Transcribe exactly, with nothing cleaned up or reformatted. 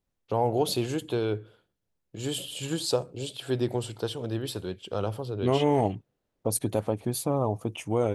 Genre, en gros, c'est juste, euh, juste, juste ça. Juste, tu fais des consultations. Au début, ça doit être, à la fin, ça doit être Non, chiant. non, parce que t'as pas que ça. En fait, tu vois,